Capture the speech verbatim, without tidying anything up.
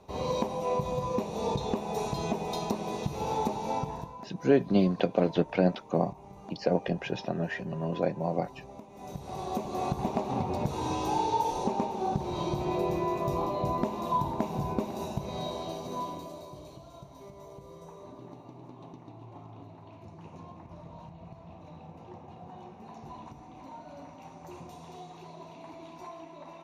Zbrzydnie im to bardzo prędko i całkiem przestaną się mną zajmować.